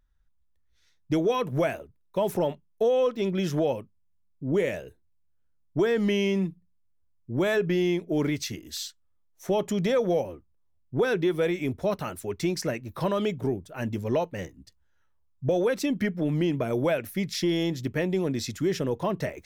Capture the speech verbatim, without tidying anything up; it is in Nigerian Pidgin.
The word wealth come from Old English word well, wey mean well-being or riches. For today's world, wealth dey very important for things like economic growth and development. But wetin people mean by wealth fit change depending on the situation or context.